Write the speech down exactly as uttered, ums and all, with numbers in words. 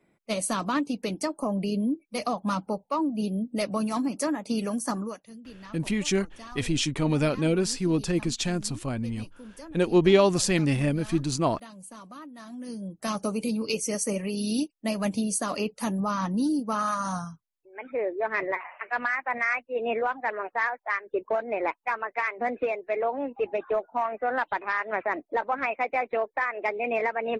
แต่ชาวบ้านที่เป็นเจ้าของดินได้ออกมาปกป้องดินและบ่ยอมให้เจ้าหน้าที่ลงสำรวจถึงดินน้ำ In future, if he should come without notice, he will take his chance of finding you, and it will be all the same to him if he does not. ดังชาวบ้านนางหนึ่งกล่าวต่อวิทยุเอเชียเสรีในวันที่ยี่สิบเอ็ดธันวาคมนี้ว่ามันถืออยู่หั่นล่ะก็มาตนาจีนี่รวมกันบางเช้าสามสิบคนนี่แหละกรรมการเพิ่นเชิญไปลงสิไปโจกห้องชนรับประทานว่าซั่นแล้วบ่ให้เขาเจ้าโจกต้านกันอยู่นี่แล้วบัดนี้